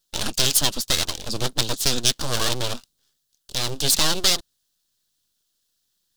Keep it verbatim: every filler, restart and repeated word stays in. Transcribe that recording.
Han deltager på stadion, altså du ikke melder til, at de ikke kommer med med dig. Jamen, de skal anbære